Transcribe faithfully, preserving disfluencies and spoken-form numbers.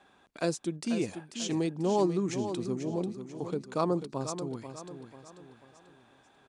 As to Dia, she made no allusion to the woman who had come and passed away.